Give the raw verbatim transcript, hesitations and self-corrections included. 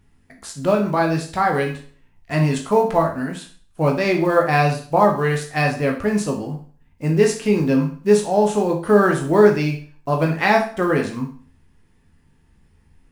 done by this tyrant and his co-partners, for they were as barbarous as their principal, in this kingdom this also occurs worthy of an aphorism.